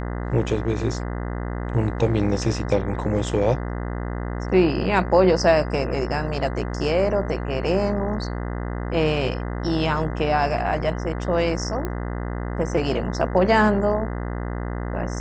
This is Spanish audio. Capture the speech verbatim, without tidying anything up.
Muchas veces uno también necesita a alguien como de su edad. Sí, apoyo, o sea, que le digan, mira, te quiero, te queremos, eh, y aunque haga- hayas hecho eso, te seguiremos apoyando, pues